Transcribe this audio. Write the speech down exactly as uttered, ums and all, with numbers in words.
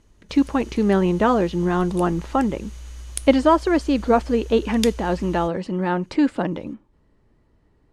two point two million dollars in Round one funding. It has also received roughly eight hundred thousand dollars in Round two funding.